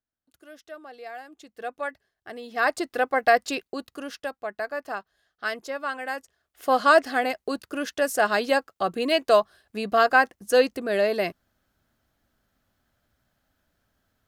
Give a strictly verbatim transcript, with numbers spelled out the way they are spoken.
उत्कृश्ट मलयाळम चित्रपट आनी ह्या चित्रपटाची उत्कृश्ट पटकथा हांचे वांगडाच फहाद हाणें उत्कृश्ट सहाय्यक अभिनेतो विभागांत जैत मेळयलें.